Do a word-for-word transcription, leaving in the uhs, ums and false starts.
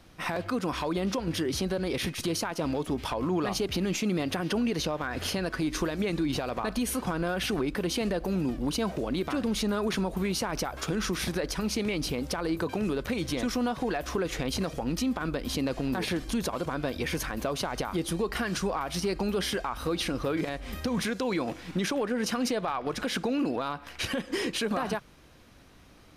还有各种豪言壮志，现在呢也是直接下架模组跑路了。那些评论区里面站中立的小伙伴，现在可以出来面对一下了吧？那第四款呢是维克的现代弓弩无限火力版，这东西呢为什么会被下架？纯属是在枪械面前加了一个弓弩的配件。就说呢后来出了全新的黄金版本现代弓弩，但是最早的版本也是惨遭下架，也足够看出啊这些工作室啊和审核员斗智斗勇。你说我这是枪械吧，我这个是弓弩啊，是是吧？大家。